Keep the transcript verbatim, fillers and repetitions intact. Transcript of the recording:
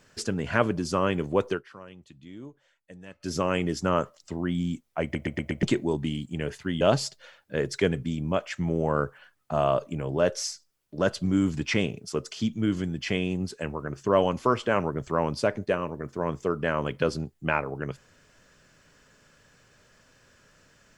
system. They have a design of what they're trying to do. And that design is not three, I think it will be, you know, three dust. It's going to be much more, uh, you know, let's, let's move the chains. Let's keep moving the chains. And we're going to throw on first down. We're going to throw on second down. We're going to throw on third down. Like, doesn't matter. We're going to